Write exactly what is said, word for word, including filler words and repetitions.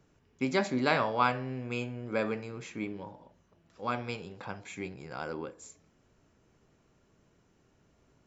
they just rely on one main revenue stream or one main income stream in other words